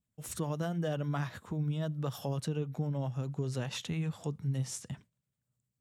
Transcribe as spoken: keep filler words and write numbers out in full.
افتادن در محکومیت به خاطر گناه گذشته خود نیستیم.